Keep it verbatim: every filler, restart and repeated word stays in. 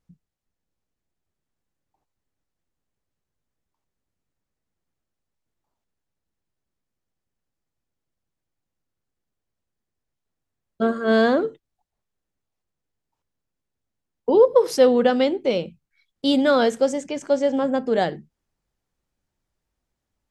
Ajá. Uh, seguramente. Y no, Escocia es que Escocia es más natural.